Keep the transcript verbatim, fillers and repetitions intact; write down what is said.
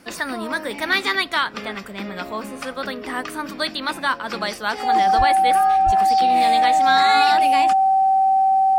したのにうまくいかないじゃないかみたいなクレームが放送することにたくさん届いていますが、アドバイスはあくまでアドバイスです。自己責任でお願いします。はい、お願いします。